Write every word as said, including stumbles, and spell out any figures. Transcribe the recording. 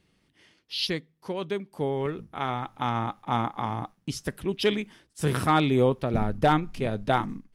שקודם כל ההסתכלות שלי צריכה להיות על האדם כאדם.